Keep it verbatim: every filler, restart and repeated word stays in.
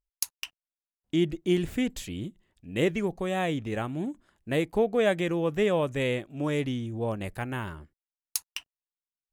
Eid-el-Fitr nĩ thigũkũ ya Ithĩramu na ĩkũngũyagĩrwo thĩ yothe mweri wonekana.